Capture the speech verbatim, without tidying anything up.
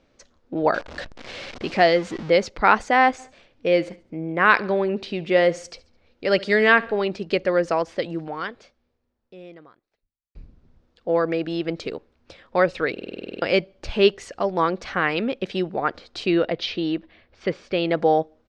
work, because this process is not going to just, you're like, you're not going to get the results that you want in a month, or maybe even two or three. It takes a long time if you want to achieve sustainable